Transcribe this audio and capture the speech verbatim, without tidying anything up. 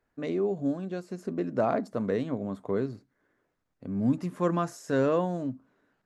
meio ruim de acessibilidade também, algumas coisas. É muita informação,